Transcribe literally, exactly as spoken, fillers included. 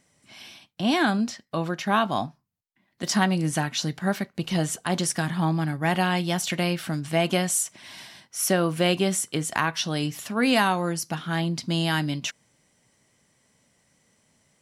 and over travel. The timing is actually perfect because I just got home on a red eye yesterday from Vegas. So Vegas is actually three hours behind me. I'm in